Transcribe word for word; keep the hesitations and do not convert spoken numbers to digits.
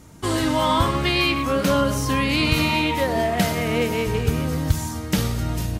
You want me for those three days.